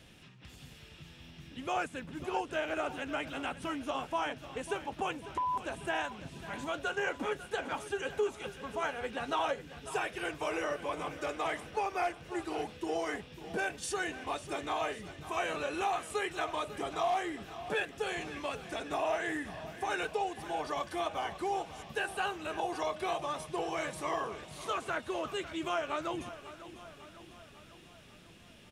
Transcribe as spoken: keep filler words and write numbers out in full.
L'hiver, c'est le plus gros terrain d'entraînement que la nature nous a offert, et ça pour pas une c*** de scène. Fait que je vais te donner un petit aperçu de tout ce que tu peux faire avec la neige. Sacré de voler un bonhomme de neige pas mal plus gros que toi. Bencher une motte de neige. Faire le lancer de la motte de neige. Péter une motte de neige. Faire le tour du Mont Jacob à course. Descendre le Mont Jacob en snow racer. Ça, ça a compté que l'hiver annonce